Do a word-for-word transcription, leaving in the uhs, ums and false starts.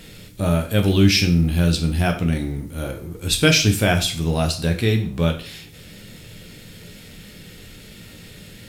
uh, evolution has been happening, uh, especially fast for the last decade, but